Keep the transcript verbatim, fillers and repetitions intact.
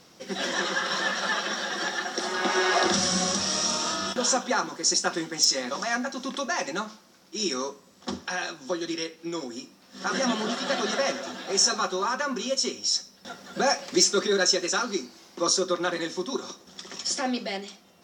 Lo sappiamo che sei stato in pensiero, ma è andato tutto bene, no? Io, eh, voglio dire, noi, abbiamo modificato gli eventi e salvato Adam, Bree e Chase. Beh, visto che ora siete salvi, posso tornare nel futuro. Stammi bene.